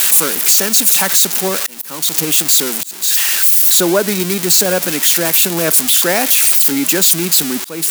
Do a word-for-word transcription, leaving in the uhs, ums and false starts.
offer extensive tech support and consultation services. So whether you need to set up an extraction lab from scratch or you just need some replacement